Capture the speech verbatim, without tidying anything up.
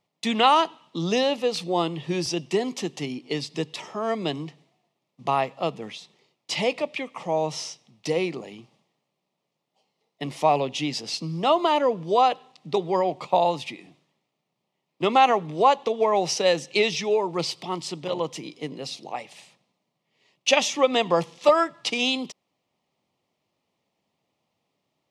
Do not live as one whose identity is determined by others. Take up your cross daily and follow Jesus. No matter what the world calls you, no matter what the world says is your responsibility in this life, just remember thirteen